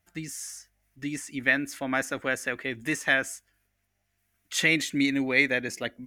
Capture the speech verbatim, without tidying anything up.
these these events for myself where I say, okay, this has changed me in a way that is like